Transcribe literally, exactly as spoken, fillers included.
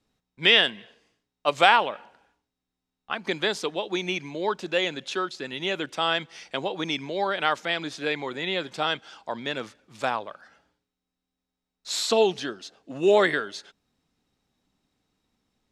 Men of valor. I'm convinced that what we need more today in the church than any other time, and what we need more in our families today more than any other time, are men of valor. Soldiers, warriors,